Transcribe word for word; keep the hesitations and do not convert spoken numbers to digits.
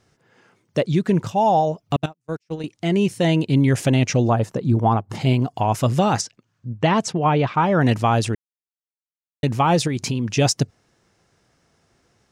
that you can call about virtually anything in your financial life that you want to ping off of us. That's why you hire an advisory advisory team, just to